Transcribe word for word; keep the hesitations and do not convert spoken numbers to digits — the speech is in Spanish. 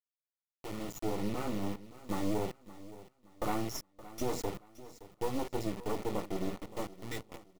como su hermano mayor, Franz Josef, fue un opositor de la política neta.